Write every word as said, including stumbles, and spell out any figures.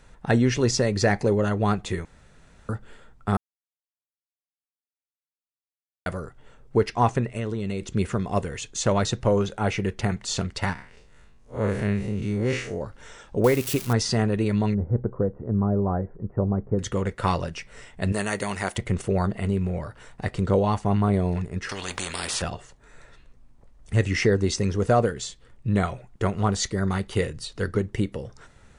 I usually say exactly what I want to. Uh, ever, which often alienates me from others, so I suppose I should attempt some tact. Or a way to keep my sanity among the hypocrites in my life until my kids go to college, and then I don't have to conform anymore. I can go off on my own and truly be myself. Have you shared these things with others? No, don't want to scare my kids. They're good people.